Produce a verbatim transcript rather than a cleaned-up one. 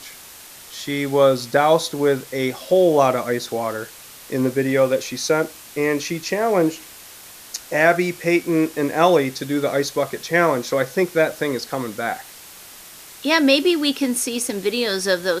She was doused with a whole lot of ice water in the video that she sent, and she challenged Abby, Peyton, and Ellie to do the ice bucket challenge, so I think that thing is coming back. Yeah, maybe we can see some videos of those